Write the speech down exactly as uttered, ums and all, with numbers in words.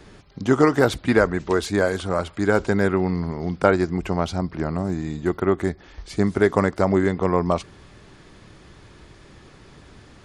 Yo creo que aspira mi poesía a eso, aspira a tener un, un target mucho más amplio, ¿no? Y yo creo que siempre he conectado muy bien con los más